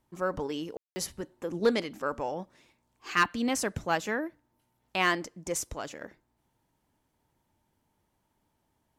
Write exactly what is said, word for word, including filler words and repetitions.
verbally, or just with the limited verbal, happiness or pleasure and displeasure.